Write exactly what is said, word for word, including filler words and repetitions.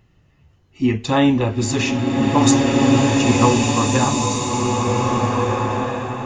He obtained a position in Boston, which he held for about